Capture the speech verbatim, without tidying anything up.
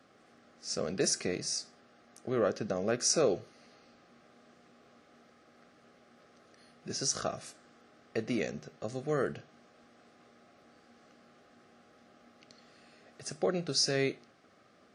So in this case, we write it down like so. This is chaf at the end of a word. It's important to say